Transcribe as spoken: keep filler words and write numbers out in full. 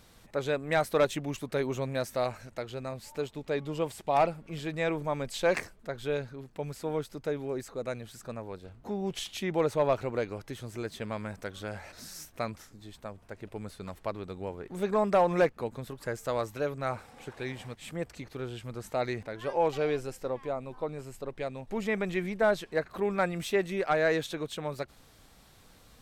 Także miasto Racibórz, tutaj Urząd Miasta, także nam też tutaj dużo wsparł. Inżynierów mamy trzech, także pomysłowość tutaj było i składanie wszystko na wodzie. Ku czci Bolesława Chrobrego, tysiąclecie mamy, także stąd gdzieś tam takie pomysły nam wpadły do głowy. Wygląda on lekko, konstrukcja jest cała z drewna, przykleiliśmy śmietki, które żeśmy dostali, także orzeł jest ze steropianu, konie ze steropianu. Później będzie widać, jak król na nim siedzi, a ja jeszcze go trzymam za...